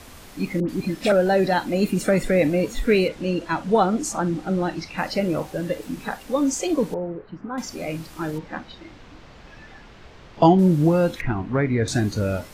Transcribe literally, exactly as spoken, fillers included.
You can you can throw a load at me. If you throw three at me, it's three at me at once. I'm unlikely to catch any of them. But if you catch one single ball, which is nicely aimed, I will catch it. On word count, Radio Centre